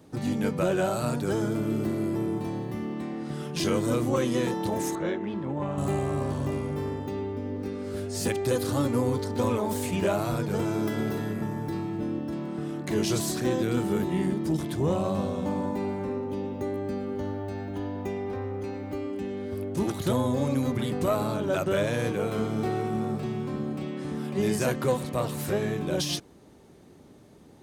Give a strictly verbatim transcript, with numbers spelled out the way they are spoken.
d'une balade, je revoyais ton frais minois. C'est peut-être un autre dans l'enfilade que je serais devenu pour toi. Pourtant on n'oublie pas la belle, les accords parfaits, la